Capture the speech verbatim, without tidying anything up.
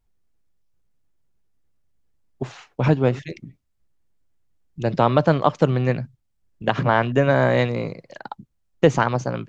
اوف، واحد وعشرين. ده انتوا عامة اكتر مننا. ده احنا عندنا يعني تسعة مثلا